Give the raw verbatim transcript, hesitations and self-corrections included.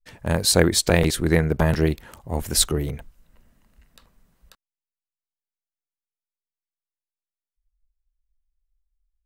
uh, so it stays within the boundary of the screen.